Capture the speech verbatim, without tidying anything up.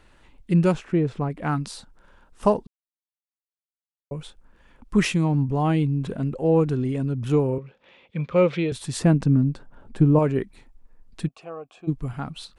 Industrious like ants, thoughtless, pushing on blind and orderly and absorbed, impervious to sentiment, to logic, to terror too perhaps.